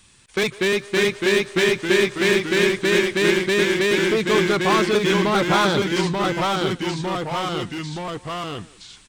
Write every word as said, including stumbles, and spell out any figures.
Fake, fake, fake, fake, fake, fake, fake, fake, fake, fake, fake, fake, deposit in my pants, in my pants, in my pants, in my pants.